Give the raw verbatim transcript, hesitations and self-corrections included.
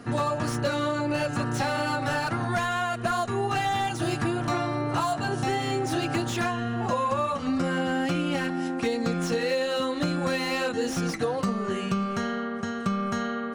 What was done as the time had arrived, all the ways we could roam, all the things we could try. Oh my, can you tell me where this is gonna lead?